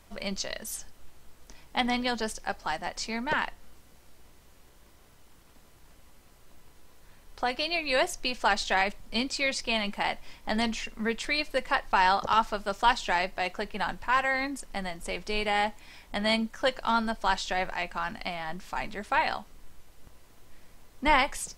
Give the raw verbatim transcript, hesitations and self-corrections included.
inches. And then you'll just apply that to your mat. Plug in your U S B flash drive into your ScanNCut and then tr retrieve the cut file off of the flash drive by clicking on Patterns and then Save Data, and then click on the flash drive icon and find your file. Next,